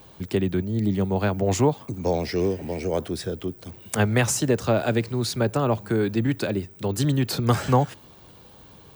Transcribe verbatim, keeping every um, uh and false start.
Calédonie. Lilian Maurer, bonjour. Bonjour, bonjour à tous et à toutes. Merci d'être avec nous ce matin alors que débute, allez, dans dix minutes maintenant,